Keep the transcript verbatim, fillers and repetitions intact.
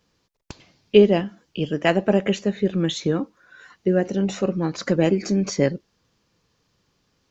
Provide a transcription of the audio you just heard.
Hera, irritada per aquesta afirmació, li va transformar els cabells en serp.